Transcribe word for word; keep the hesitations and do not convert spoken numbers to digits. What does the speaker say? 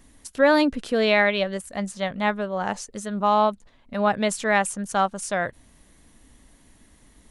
The thrilling peculiarity of this incident, nevertheless, is involved in what Mister S himself asserts.